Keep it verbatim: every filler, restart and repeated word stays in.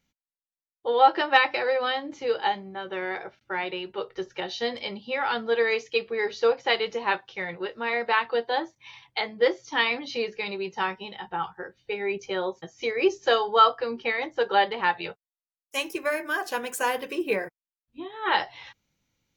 Welcome back, everyone, to another Friday book discussion. And here on Literary Escape, we are so excited to have Karen Whitmire back with us. And this time, she is going to be talking about her fairy tales series. So welcome, Karen. So glad to have you. Thank you very much. I'm excited to be here. Yeah.